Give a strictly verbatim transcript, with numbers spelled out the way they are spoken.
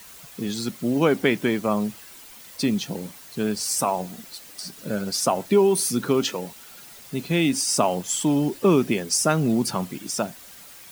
也就是不会被对方进球，就是少呃少丢十颗球，你可以少输 二点三五 场比赛。